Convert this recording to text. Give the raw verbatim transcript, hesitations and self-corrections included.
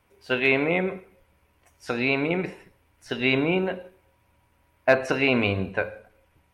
Ttɣimim, tettɣimimt, ttɣimin, ad tɣimimt.